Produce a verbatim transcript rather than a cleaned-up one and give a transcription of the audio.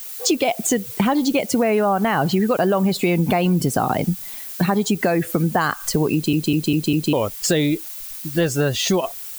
How did you get to, how did you get to where you are now? You've got a long history in game design. How did you go from that to what you do, do, do, do, do? So there's a short